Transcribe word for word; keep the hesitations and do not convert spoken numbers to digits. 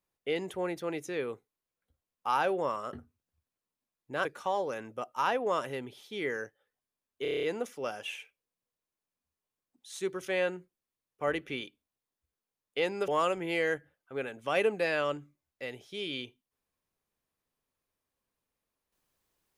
in twenty twenty-two, I want not a call in, but I want him here in the flesh. Superfan Party Pete. In the want him here. I'm gonna invite him down, and he